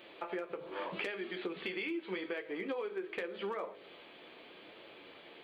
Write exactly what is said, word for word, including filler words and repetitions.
I feel some Kevin do some C Ds for me back there. You know what it is, Kevin? It's rough.